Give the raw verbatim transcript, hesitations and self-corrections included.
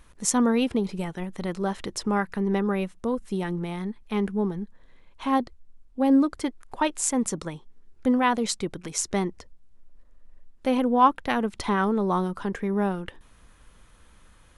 The summer evening together that had left its mark on the memory of both the young man and woman had, when looked at quite sensibly, been rather stupidly spent. They had walked out of town along a country road.